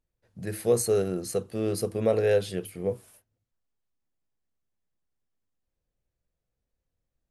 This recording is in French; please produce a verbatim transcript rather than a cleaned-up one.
des fois, ça, ça peut, ça peut mal réagir, tu vois.